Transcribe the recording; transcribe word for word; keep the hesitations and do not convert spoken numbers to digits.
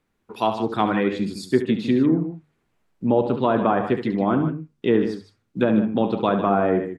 possible combinations is fifty-two multiplied by fifty-one is then multiplied by